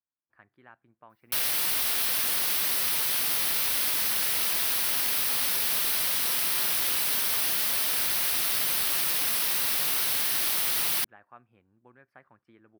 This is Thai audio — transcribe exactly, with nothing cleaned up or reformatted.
ขันกีฬาปิงปองชนิดหลายความเห็นบนเว็บไซต์ของจีนระบุ